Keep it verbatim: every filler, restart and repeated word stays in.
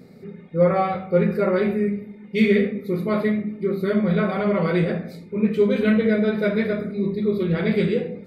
द्वारा त्वरित कार्रवाई की गई। सुषमा सिंह जो स्वयं महिला थाना प्रभारी है, उन्हें चौबीस घंटे के अंदर इस अन्य कत्ल की गुत्थी को सुलझाने के लिए